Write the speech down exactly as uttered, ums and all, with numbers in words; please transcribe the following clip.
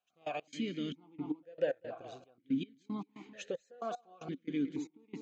что Россия должна быть благодарна президенту Ельцину, что в самый сложный период истории